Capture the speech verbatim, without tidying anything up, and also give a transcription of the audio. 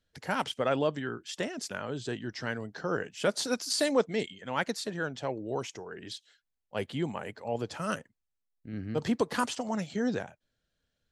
the cops, but I love your stance now is that you're trying to encourage. That's, that's the same with me. You know, I could sit here and tell war stories like you, Mike, all the time, mm-hmm. but people, cops don't want to hear that.